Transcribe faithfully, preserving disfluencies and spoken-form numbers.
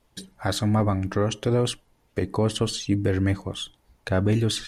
asomaban rostros pecosos y bermejos, cabellos